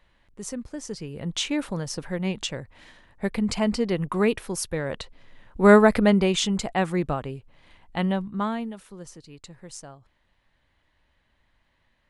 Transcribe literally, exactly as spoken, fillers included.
The simplicity and cheerfulness of her nature, her contented and grateful spirit, were a recommendation to everybody, and a mine of felicity to herself.